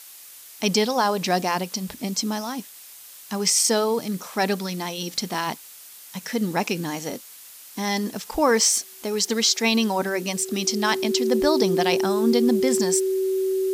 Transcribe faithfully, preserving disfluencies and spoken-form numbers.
I did allow a drug addict in, into my life. I was so incredibly naive to that, I couldn't recognize it. And of course, there was the restraining order against me to not enter the building that I owned and the business